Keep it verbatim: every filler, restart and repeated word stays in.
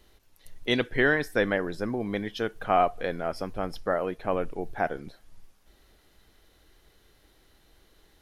In appearance they may resemble miniature carp and are sometimes brightly coloured or patterned.